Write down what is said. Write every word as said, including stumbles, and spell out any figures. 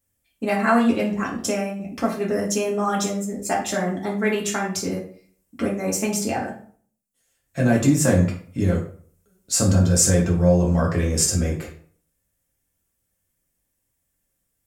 You know, how are you impacting profitability and margins, et cetera, and, and really trying to bring those things together. And I do think, you know, sometimes I say the role of marketing is to make